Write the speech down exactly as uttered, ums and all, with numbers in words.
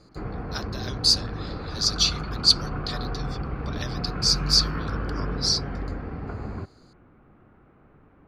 At the outset, his achievements were tentative, but evidencing serial promise.